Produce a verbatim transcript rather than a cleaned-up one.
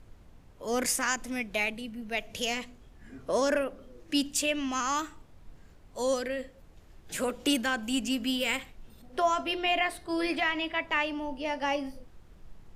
और साथ में डैडी भी बैठे हैं और पीछे माँ और छोटी दादी जी भी है। तो अभी मेरा स्कूल जाने का टाइम हो गया गाइस।